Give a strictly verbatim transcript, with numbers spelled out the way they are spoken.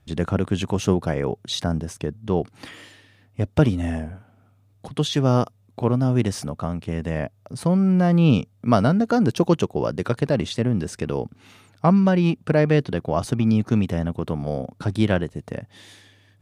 で軽く自己紹介をしたんですけど、やっぱりね、今年はコロナウイルスの関係でそんなにまあなんだかんだちょこちょこは出かけたりしてるんですけど、あんまりプライベートでこう遊びに行くみたいなことも限られてて、